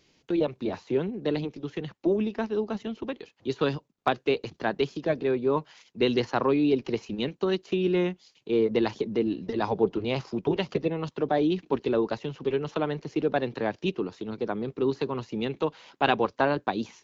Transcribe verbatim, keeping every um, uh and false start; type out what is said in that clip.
y ampliación de las instituciones públicas de educación superior. Y eso es parte estratégica, creo yo, del desarrollo y el crecimiento de Chile, eh, de, la, de, de las oportunidades futuras que tiene nuestro país, porque la educación superior no solamente sirve para entregar títulos, sino que también produce conocimiento para aportar al país.